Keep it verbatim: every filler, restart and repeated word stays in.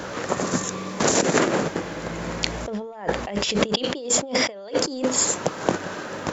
влад а четыре песня hello kids